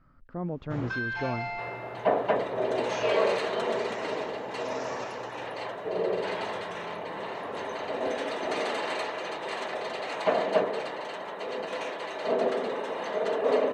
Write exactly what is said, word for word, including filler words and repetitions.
Cromwell turned as he was going.